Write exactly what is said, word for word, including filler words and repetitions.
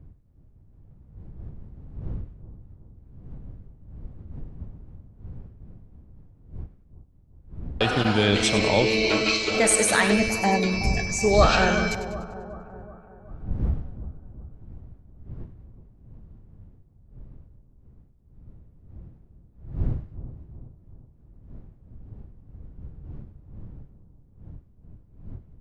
Zeichnen wir jetzt schon auf? Das ist eigentlich ähm, so... Ähm